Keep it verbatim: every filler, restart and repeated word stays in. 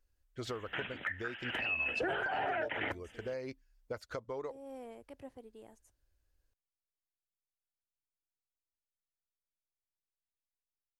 deserve equipment they can count on. So find your local dealer today. That's Kubota. Eh, ¿Qué preferirías?